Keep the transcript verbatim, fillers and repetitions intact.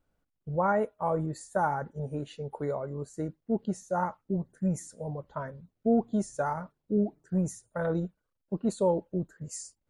Why are you sad in Haitian Creole? You will say, pour qui ça ou triste one more time. Pour qui ça ou triste. Finally, pour qui ça ou triste.